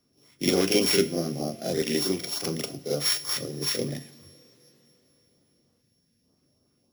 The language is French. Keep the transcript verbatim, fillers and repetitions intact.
Il retourne se joindre avec les autres Stormtroopers sur le sommet.